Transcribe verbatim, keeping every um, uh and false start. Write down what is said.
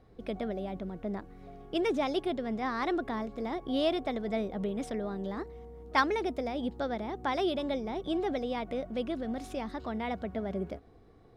ஜல்லிக்கட்டு விளையாட்டு மட்டும்தான். இந்த ஜல்லிக்கட்டு வந்து ஆரம்ப காலத்தில் ஏறு தழுவுதல் அப்படின்னு சொல்லுவாங்களாம். தமிழகத்தில் இப்போ வர பல இடங்களில் இந்த விளையாட்டு வெகு விமர்சையாக கொண்டாடப்பட்டு வருது.